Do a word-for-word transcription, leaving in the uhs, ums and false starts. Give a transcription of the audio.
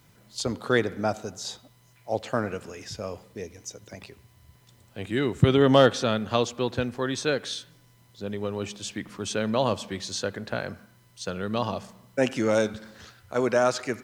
some creative methods alternatively. So be against it. Thank you. Thank you. Further remarks on House Bill ten forty-six? Does anyone wish to speak before Senator Melhoff speaks a second time? Senator Melhoff. Thank you. I'd, I would ask if